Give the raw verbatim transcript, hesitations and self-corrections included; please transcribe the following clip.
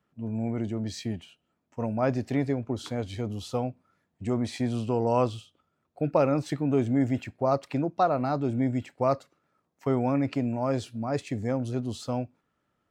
do número de homicídios. Foram mais de trinta e um por cento de redução de homicídios dolosos, comparando-se com dois mil e vinte e quatro, que no Paraná, dois mil e vinte e quatro, foi o ano em que nós mais tivemos redução